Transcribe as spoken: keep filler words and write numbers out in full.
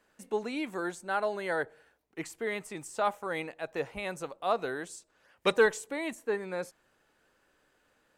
These believers not only are experiencing suffering at the hands of others, but they're experiencing this